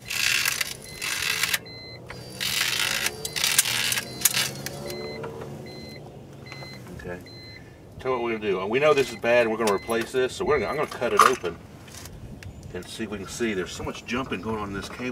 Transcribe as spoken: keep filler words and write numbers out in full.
Okay. Tell me what we're gonna do. We know this is bad, and we're gonna replace this. So we're gonna, I'm gonna cut it open and see if we can see. There's so much jumping going on in this cable.